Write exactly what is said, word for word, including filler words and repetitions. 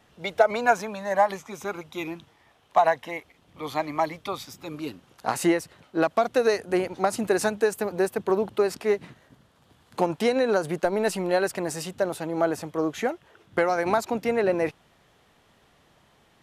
vitaminas y minerales que se requieren para que los animalitos estén bien. Así es. La parte de, de más interesante de este, de este producto es que contiene las vitaminas y minerales que necesitan los animales en producción, pero además contiene la energía